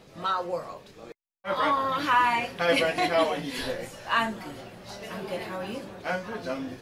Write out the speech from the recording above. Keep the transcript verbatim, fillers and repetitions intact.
my world. Hi, oh, hi. Hi, Brandy. How are you today? I'm good. I'm good. How are you? I'm good. I'm